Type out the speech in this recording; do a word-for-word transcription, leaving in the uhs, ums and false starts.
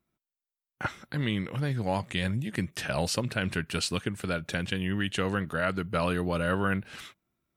I mean, when they walk in, you can tell sometimes they're just looking for that attention. You reach over and grab their belly or whatever, and